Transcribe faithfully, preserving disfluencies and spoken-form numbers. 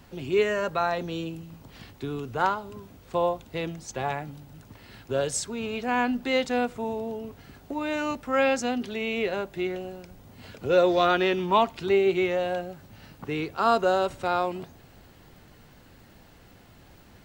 Here by me, do thou for him stand. The sweet and bitter fool will presently appear. The one in motley here, the other found